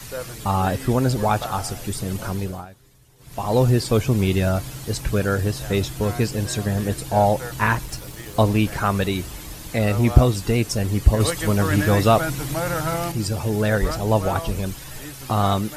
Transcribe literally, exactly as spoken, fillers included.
Uh, if you want to watch Asif Dusaim Comedy Live, follow his social media, his Twitter, his Facebook, his Instagram. It's all at Ali Comedy. And he posts dates and he posts whenever he goes up. He's hilarious. I love watching him. Um,